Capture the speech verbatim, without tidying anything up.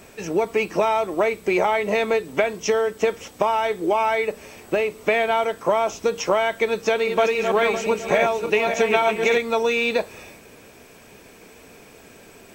Whoopie Cloud right behind him. Adventure tips five wide. They fan out across the track, and it's anybody's race with Pale Dancer now getting the lead.